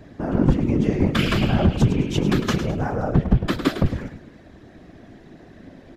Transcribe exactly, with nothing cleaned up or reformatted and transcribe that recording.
Chicken, chicken, chicken, chicken, chicken, chicken, I love it.